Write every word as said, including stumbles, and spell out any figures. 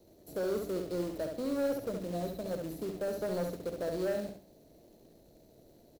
seis educativos, continuamos con las visitas en la Secretaría